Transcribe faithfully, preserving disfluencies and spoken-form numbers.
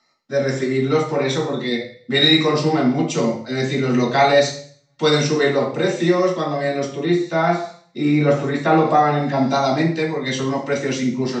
de recibirlos por eso, porque vienen y consumen mucho. Es decir, los locales pueden subir los precios cuando vienen los turistas y los turistas lo pagan encantadamente porque son unos precios incluso